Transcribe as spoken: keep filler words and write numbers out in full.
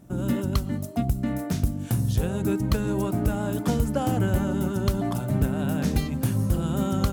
Жігітті оттай қыздары